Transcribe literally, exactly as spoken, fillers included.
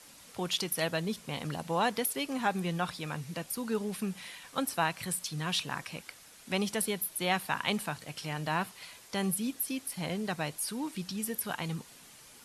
Brot steht selber nicht mehr im Labor, deswegen haben wir noch jemanden dazu gerufen, und zwar Christina Schlagheck. Wenn ich das jetzt sehr vereinfacht erklären darf, dann sieht sie Zellen dabei zu, wie diese zu einem